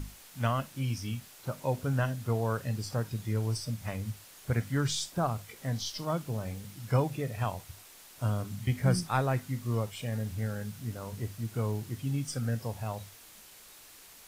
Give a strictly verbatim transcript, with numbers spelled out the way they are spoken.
not easy to open that door and to start to deal with some pain. But if you're stuck and struggling, go get help. Um, because mm-hmm. I, like you, grew up, Shannon, here, and, you know, if you go, if you need some mental health,